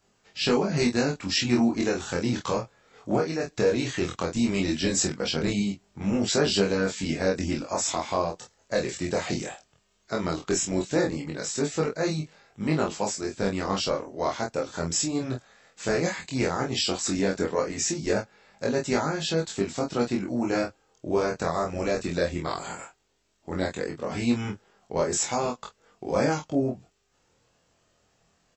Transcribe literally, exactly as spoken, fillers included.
شواهد تشير إلى الخليقة وإلى التاريخ القديم للجنس البشري مسجلة في هذه الأصحاحات الافتتاحية. أما القسم الثاني من السفر، أي من الفصل الثاني عشر وحتى الخمسين، فيحكي عن الشخصيات الرئيسية التي عاشت في الفترة الأولى وتعاملات الله معها. هناك إبراهيم وإسحاق ويعقوب